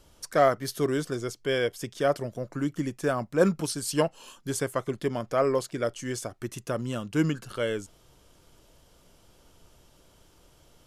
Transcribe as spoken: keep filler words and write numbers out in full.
Oscar Pistorius, les experts psychiatres ont conclu qu'il était en pleine possession de ses facultés mentales lorsqu'il a tué sa petite amie en deux mille treize.